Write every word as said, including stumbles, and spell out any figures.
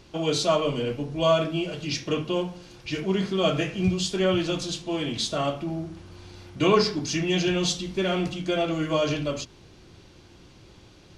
U S A velmi nepopulární, ať již proto, že urychlila deindustrializaci Spojených států, doložku přiměřenosti, která nutí Kanadu vyvážet například